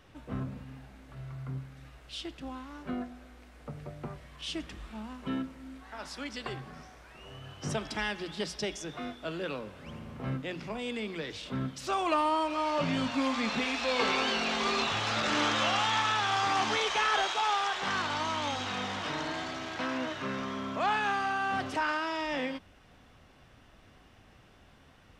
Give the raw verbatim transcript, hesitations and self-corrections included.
Chez toi, chez toi. How sweet it is. Sometimes it just takes a, a little, in plain English. So long, all you groovy people. Oh, we gotta go now. Oh, time.